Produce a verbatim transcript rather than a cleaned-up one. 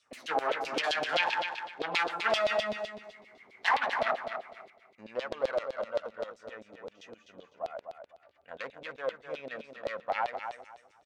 Never let another girl tell you what you should look like. Now, they can give their opinion and their advice,